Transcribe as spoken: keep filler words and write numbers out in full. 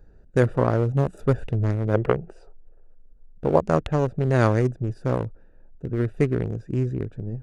therefore I was not swift in my remembrance. But what thou tellest me now aids me so, that the refiguring is easier to me.